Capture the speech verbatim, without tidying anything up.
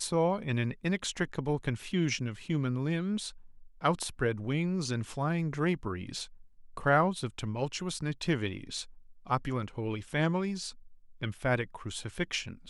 saw in an inextricable confusion of human limbs, outspread wings and flying draperies, crowds of tumultuous nativities, opulent holy families, emphatic crucifixions.